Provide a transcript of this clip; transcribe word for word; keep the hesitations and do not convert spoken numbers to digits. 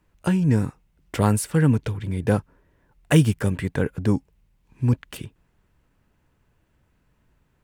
ꯑꯩꯅ ꯇ꯭ꯔꯥꯟꯁꯐꯔ ꯑꯃ ꯇꯧꯔꯤꯉꯩꯗ ꯑꯩꯒꯤ ꯀꯝꯄ꯭ꯌꯨꯇꯔ ꯑꯗꯨ ꯃꯨꯠꯈꯤ꯫